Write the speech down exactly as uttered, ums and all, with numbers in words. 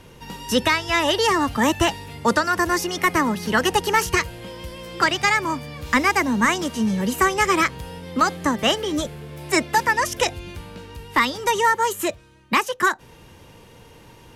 時間やエリアを超えて音の楽しみ方を広げてきました。これからもあなたの毎日に寄り添いながら、もっと便利に、ずっと楽しく。Find Your Voiceラジコ。